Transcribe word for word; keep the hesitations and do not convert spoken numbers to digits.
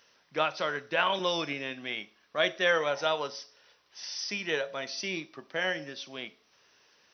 God started downloading in me right there as I was seated at my seat preparing this week.